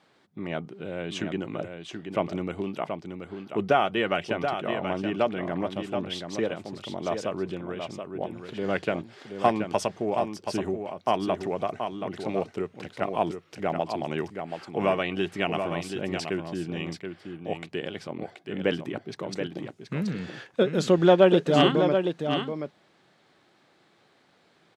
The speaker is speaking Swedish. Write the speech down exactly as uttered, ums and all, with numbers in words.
med eh, tjugo nummer fram till nummer hundra. Fram till nummer hundra. Och där, det är verkligen, där, tycker jag, om man gillade den gamla Transformers-serien så ska man läsa Regeneration one. För det är verkligen, han passar på att sy ihop alla trådar och liksom återupptäcka allt gammalt som han har gjort. Och väva in lite grann från hans engelska utgivning. Och det är liksom en väldigt episk avslutning. Jag står och bläddrar lite i albumet.